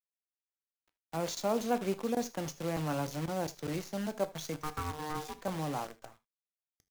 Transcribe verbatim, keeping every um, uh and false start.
Els sòls agrícoles que ens trobem a la zona d'estudi són de capacitat hidrològica molt alta.